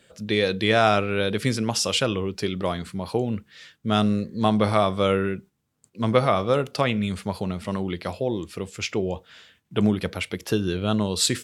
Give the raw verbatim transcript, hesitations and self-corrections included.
Det, det, är, det finns en massa källor till bra information, men man behöver, man behöver ta in informationen från olika håll för att förstå de olika perspektiven och syften